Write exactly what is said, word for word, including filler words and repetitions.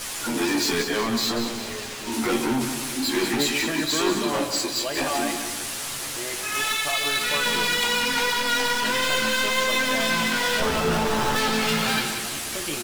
Композиция Эванса в году тысяча девятьсот двадцать пятом.